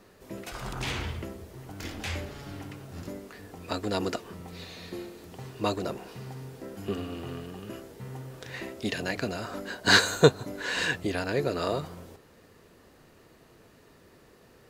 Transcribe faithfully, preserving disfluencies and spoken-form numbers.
マグナムだ。マグナム。うーん。いらないかな。いらないかな。